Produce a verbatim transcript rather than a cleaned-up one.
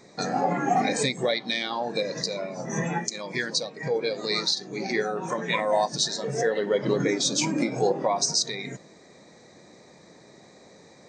Uh, I think right now that, uh, you know, here in South Dakota at least, we hear from in our offices on a fairly regular basis from people across the state